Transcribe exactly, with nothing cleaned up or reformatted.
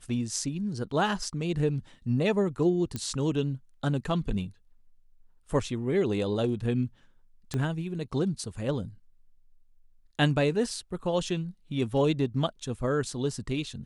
these scenes at last made him never go to Snowdon unaccompanied, for she rarely allowed him to have even a glimpse of Helen. And by this precaution he avoided much of her solicitation.